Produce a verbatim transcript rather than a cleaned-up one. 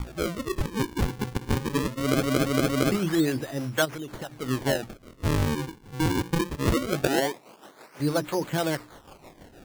loses and doesn't accept the result. The Electoral Counter